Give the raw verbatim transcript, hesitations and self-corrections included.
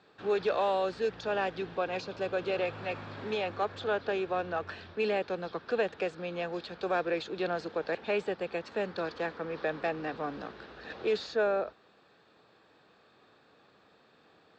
hogy az ők családjukban esetleg a gyereknek milyen kapcsolatai vannak, mi lehet annak a következménye, hogyha továbbra is ugyanazokat a helyzeteket fenntartják, amiben benne vannak. És